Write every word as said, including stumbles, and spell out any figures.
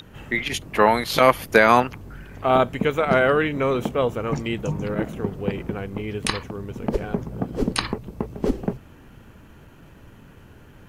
Are you just throwing stuff down? Uh, because I already know the spells, I don't need them. They're extra weight, and I need as much room as I can.